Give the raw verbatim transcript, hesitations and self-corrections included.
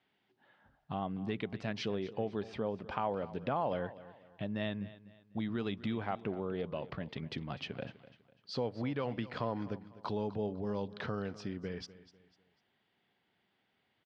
um, they could potentially overthrow the power of the dollar, and then we really do have to worry about printing too much of it. So if we don't become the global world currency based,